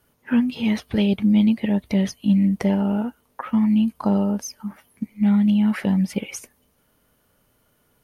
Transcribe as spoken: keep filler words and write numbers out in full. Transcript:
Frankie has played many characters in the Chronicles of Narnia film series.